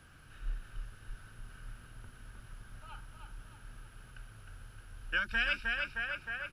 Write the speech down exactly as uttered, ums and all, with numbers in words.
You okay? Okay, okay, okay.